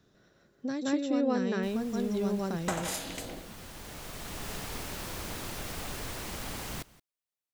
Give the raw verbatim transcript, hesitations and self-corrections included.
nine three one nine one zero one five